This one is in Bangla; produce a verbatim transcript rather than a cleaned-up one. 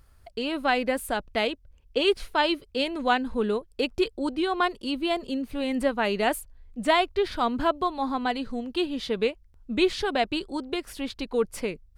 এ virus subtype H five N one হল একটি উদীয়মান এভিয়ান ইনফ্লুয়েঞ্জা ভাইরাস যা একটি সম্ভাব্য মহামারী হুমকি হিসেবে বিশ্বব্যাপী উদ্বেগ সৃষ্টি করছে।